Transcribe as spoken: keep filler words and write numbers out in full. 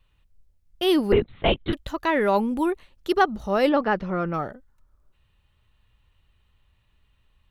এই ৱেবছাইটটোত থকা ৰঙবোৰ কিবা ভয়লগা ধৰণৰ।